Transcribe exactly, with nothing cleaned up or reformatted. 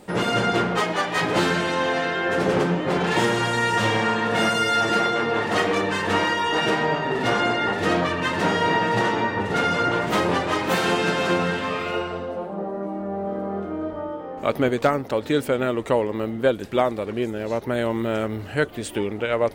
Jag har varit med vid ett antal tillfällen i den här lokalen med väldigt blandade minnen. Jag har varit med om eh, högtidsstunder, jag har varit